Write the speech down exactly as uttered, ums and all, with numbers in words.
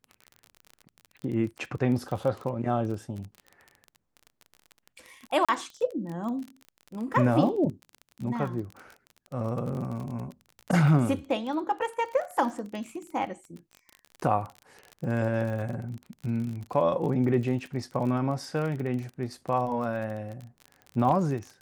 E, tipo, tem nos cafés coloniais, assim? Eu acho que não. Nunca não? vi. Nunca não. viu. Uh... Se tem, eu nunca prestei atenção, sendo bem sincera, assim. Tá. É... Hum, qual... O ingrediente principal não é maçã, o ingrediente principal é nozes?